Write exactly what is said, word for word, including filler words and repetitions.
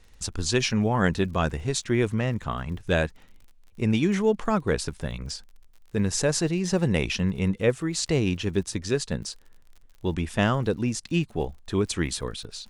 It's a position warranted by the history of mankind that, in the usual progress of things, the necessities of a nation in every stage of its existence will be found at least equal to its resources.